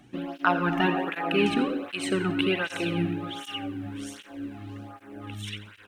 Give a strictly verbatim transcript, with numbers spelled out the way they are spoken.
aguardar por aquello y solo quiero aquello.